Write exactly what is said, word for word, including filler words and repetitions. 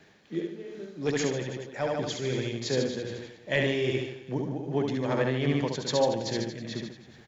literally help us really in terms of any, w- would you have any input at all into into